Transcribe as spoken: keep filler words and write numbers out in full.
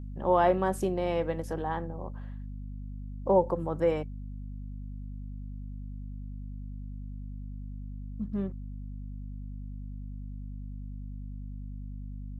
¿O hay más cine venezolano o como de... Ujú.